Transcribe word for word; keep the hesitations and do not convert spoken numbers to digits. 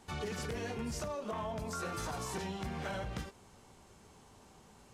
It's been so long since I've seen her.